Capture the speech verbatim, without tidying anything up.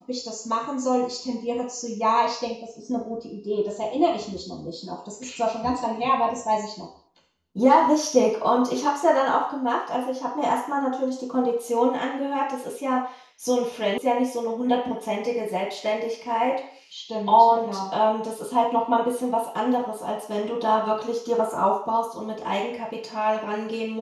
ob ich das machen soll. Ich tendiere zu ja, ich denke, das ist eine gute Idee. Das erinnere ich mich nämlich noch. Das ist zwar schon ganz lange her, aber das weiß ich noch. Ja, richtig. Und ich habe es ja dann auch gemacht. Also ich habe mir erstmal natürlich die Konditionen angehört. Das ist ja so ein Friend, ist ja nicht so eine hundertprozentige Selbstständigkeit. Stimmt. Und ja. ähm, das ist halt nochmal ein bisschen was anderes, als wenn du da wirklich dir was aufbaust und mit Eigenkapital rangehen